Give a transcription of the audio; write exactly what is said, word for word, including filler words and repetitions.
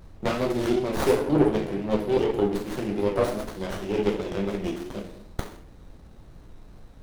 на многих на всех уровнях принимать меры по обеспечению безопасности нашей ядерной энергетики.